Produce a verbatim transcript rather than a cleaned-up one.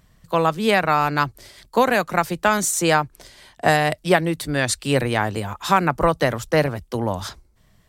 Olla vieraana koreografi, tanssija ja nyt myös kirjailija Hanna Broterus, tervetuloa.